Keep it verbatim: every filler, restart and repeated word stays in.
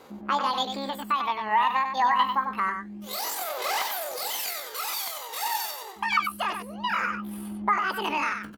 Hey David, can you do us a favour and rev your F one car? That's just nuts! Right, that's enough of that.